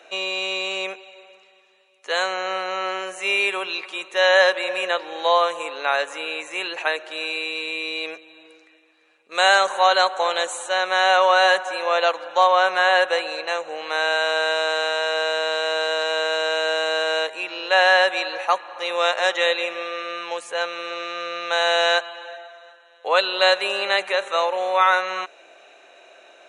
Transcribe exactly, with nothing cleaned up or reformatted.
تنزيل الكتاب من الله العزيز الحكيم ما خلقنا السماوات والأرض وما بينهما إلا بالحق وأجل مسمى والذين كفروا عن